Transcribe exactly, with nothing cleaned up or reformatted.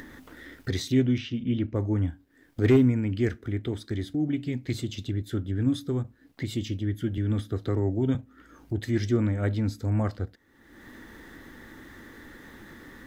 преследующий или погоня. Временный герб Литовской Республики тысяча девятьсот девяностого — тысяча девятьсот девяносто второго года, утвержденный одиннадцатого марта